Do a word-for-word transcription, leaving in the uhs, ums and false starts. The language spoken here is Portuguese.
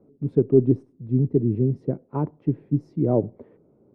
do setor de, de inteligência artificial.